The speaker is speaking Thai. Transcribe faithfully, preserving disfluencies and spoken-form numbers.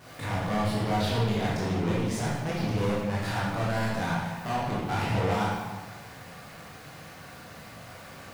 ครับก็คิดว่าช่วงนี้อาจจะอยู่ได้อีกสักไม่กี่เดือนนะครับก็น่าจะต้องปิดไปเพราะว่า